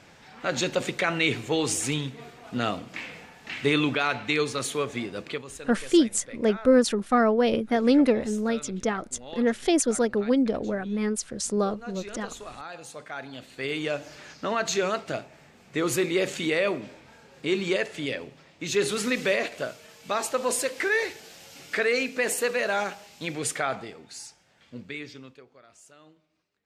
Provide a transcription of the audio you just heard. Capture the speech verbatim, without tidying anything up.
Não adianta ficar nervosinho, não. Dê lugar a Deus na sua vida, porque você não quer sair do pecado. Her feet, like birds from far away that linger in light and doubt, and her face was like a window where a man's first love looked out. Sua raiva, sua carinha feia, não adianta. Deus, ele é fiel, ele é fiel. E Jesus liberta. Basta você crer, crer e perseverar em buscar a Deus. Um beijo no teu coração.